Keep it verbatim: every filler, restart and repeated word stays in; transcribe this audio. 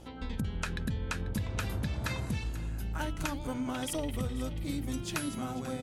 I compromise, overlook, even change my way.